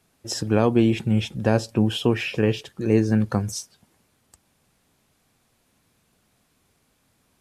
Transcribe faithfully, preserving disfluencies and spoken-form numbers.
Jetzt glaube ich nicht, dass du so schlecht lesen kannst.